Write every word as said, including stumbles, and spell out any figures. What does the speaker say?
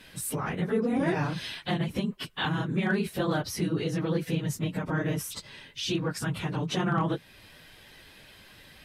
slide everywhere. Yeah. And I think uh, Mary Phillips, who is a really famous makeup artist, she works on Kendall Jenner all the